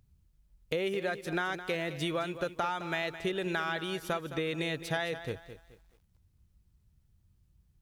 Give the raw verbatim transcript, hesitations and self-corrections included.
एहि रचनाकेँ जीवंतता मैथिल नारी सब देने छथि।